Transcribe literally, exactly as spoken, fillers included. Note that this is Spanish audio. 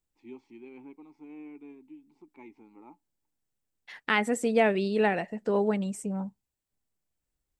Sí o sí debes de conocer eh, Jujutsu Kaisen, ¿verdad? Ah, ese sí ya vi, la verdad, ese estuvo buenísimo.